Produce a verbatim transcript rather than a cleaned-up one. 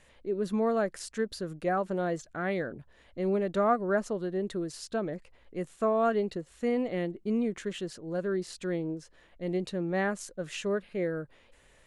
It was more like strips of galvanized iron, and when a dog wrestled it into his stomach, it thawed into thin and innutritious leathery strings and into mass of short hair.